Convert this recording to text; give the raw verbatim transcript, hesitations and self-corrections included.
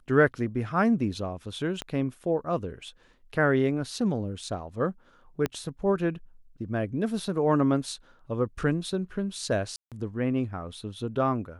Directly behind these officers came four others, carrying a similar salver, which supported the magnificent ornaments of a prince and princess of the reigning house of Zodanga.